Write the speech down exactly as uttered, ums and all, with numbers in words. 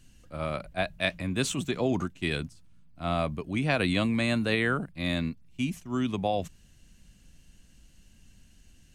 uh, at, at, and this was the older kids, uh, but we had a young man there, and he threw the ball